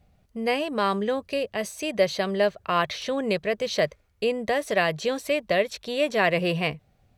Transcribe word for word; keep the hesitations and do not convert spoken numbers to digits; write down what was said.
नए मामलों के अस्सी दशमलव आठ शून्य प्रतिशत इन दस राज्यों से दर्ज किए जा रहे हैं।